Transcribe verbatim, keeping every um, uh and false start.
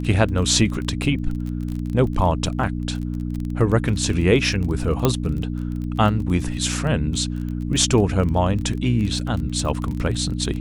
He had no secret to keep, no part to act. Her reconciliation with her husband and with his friends restored her mind to ease and self-complacency.